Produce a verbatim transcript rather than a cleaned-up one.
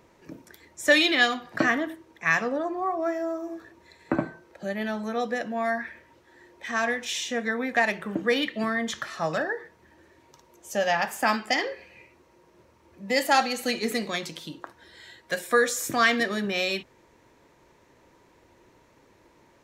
So, you know, kind of add a little more oil, put in a little bit more powdered sugar. We've got a great orange color, so that's something. This obviously isn't going to keep. The first slime that we made,